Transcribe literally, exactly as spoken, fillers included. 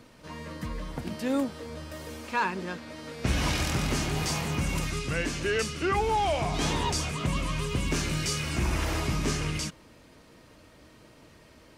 You do? Kinda. Make him pure!